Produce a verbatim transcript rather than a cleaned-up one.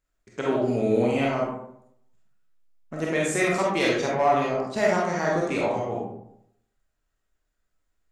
กระดูกหมูอย่างเงี้ยครับมันจะเป็นเส้นข้าวเปียกเฉพาะเลยครับใช่ครับคล้ายๆก๋วยเตี๋ยวครับผม